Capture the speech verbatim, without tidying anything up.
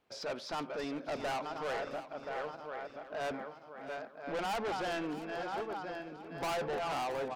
of something about prayer. Um, when I was in Bible college,